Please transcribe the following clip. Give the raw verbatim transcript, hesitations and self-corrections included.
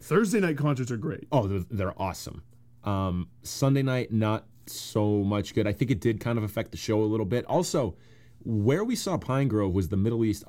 Thursday night concerts are great. Oh, they're, they're awesome. Um, Sunday night, not so much good. I think it did kind of affect the show a little bit. Also, where we saw Pine Grove was the Middle East